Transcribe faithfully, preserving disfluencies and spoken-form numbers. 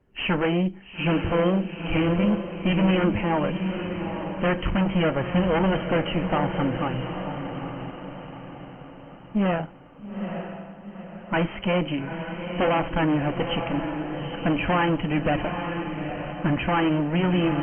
Cherie, Jean-Paul, Candy, even the Empowered. There are twenty of us, and all of us go too far sometimes. Yeah. I scared you the last time you had the chicken. I'm trying to do better. I'm trying really,